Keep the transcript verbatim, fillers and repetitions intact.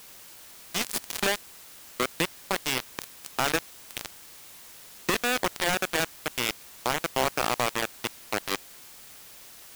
Himmel und Erde werden vergehen, meine Worte aber werden nicht vergehen.